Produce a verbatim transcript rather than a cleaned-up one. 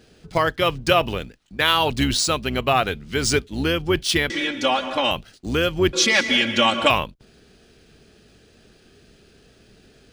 Park of Dublin. Now do something about it. Visit live with champion dot com. live with champion dot com.